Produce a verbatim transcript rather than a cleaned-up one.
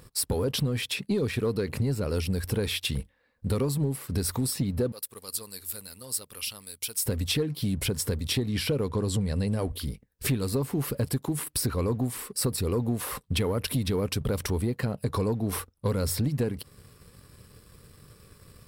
Społeczność i Ośrodek Niezależnych Treści. Do rozmów, dyskusji i debat prowadzonych w N N O zapraszamy przedstawicielki i przedstawicieli szeroko rozumianej nauki. Filozofów, etyków, psychologów, socjologów, działaczki i działaczy praw człowieka, ekologów oraz liderki